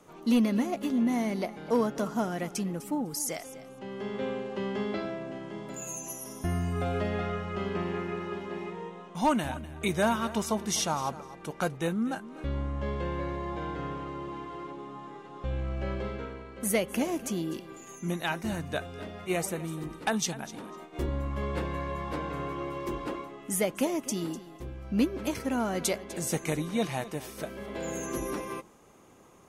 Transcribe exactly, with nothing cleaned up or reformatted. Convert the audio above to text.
لنماء المال وطهارة النفوس. هنا إذاعة صوت الشعب تقدم زكاتي، من إعداد ياسمين الجمالي. زكاتي من إخراج زكريا الهاتف.